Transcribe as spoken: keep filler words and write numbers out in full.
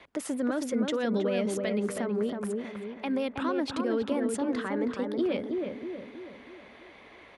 This is the most is the enjoyable, most enjoyable way of spending, way of spending some, weeks, some weeks, and they had and promised, they had promised to go again sometime and take Edith.